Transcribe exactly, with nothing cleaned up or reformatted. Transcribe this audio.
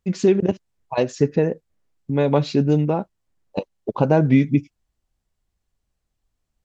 Çünkü sebebi de felsefe okumaya başladığımda o kadar büyük bir